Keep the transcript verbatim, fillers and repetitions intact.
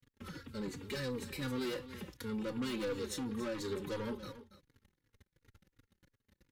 and it's Gales Cavalier and Lamego, the two guys that have gone on.